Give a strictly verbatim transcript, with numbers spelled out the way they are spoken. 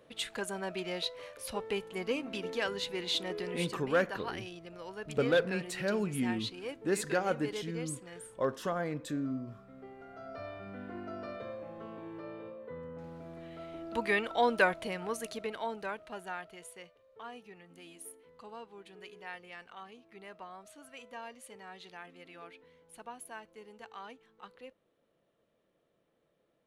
güç kazanabilir, sohbetleri bilgi alışverişine dönüştürmeye daha eğilimli olabilir. But let me tell you, this God that you are trying to Bugün on dört Temmuz iki bin on dört Pazartesi. Ay günündeyiz. Kova burcunda ilerleyen ay güne bağımsız ve idealist enerjiler veriyor. Sabah saatlerinde ay Akrep